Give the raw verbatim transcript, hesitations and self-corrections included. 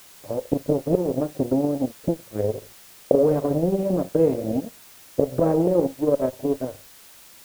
ituk lee ma kilwongo ni tigre oweko nyinge maber ni obale obuto abuta